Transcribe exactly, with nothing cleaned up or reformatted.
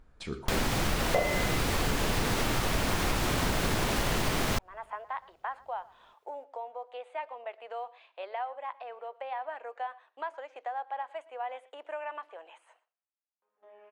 Semana Santa y Pascua, un combo que se ha convertido en la obra europea barroca más solicitada para festivales y programaciones.